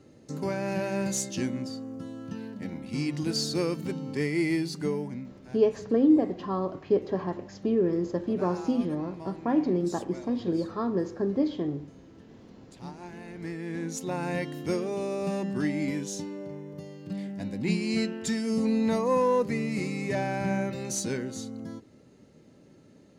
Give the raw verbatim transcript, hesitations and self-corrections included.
questions and heedless of the days going. He explained that the child appeared to have experienced a febrile seizure, a frightening but essentially harmless condition. Time is like the breeze, and the need to know the answers